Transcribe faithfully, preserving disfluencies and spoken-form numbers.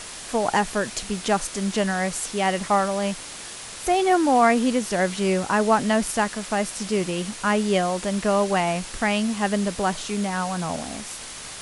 full effort to be just and generous, he added heartily. Say no more, he deserves you. I want no sacrifice to duty. I yield and go away, praying heaven to bless you now and always.